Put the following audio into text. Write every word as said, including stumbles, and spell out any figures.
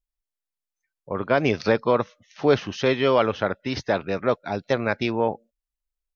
Organic Records fue su sello a los artistas de rock alternativo.